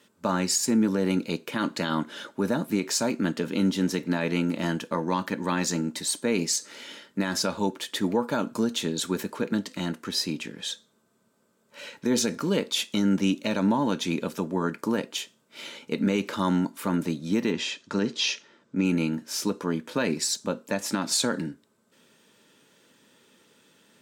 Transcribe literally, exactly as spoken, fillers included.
by simulating a countdown without the excitement of engines igniting and a rocket rising to space, NASA hoped to work out glitches with equipment and procedures. There's a glitch in the etymology of the word glitch. It may come from the Yiddish glitch, meaning slippery place, but that's not certain.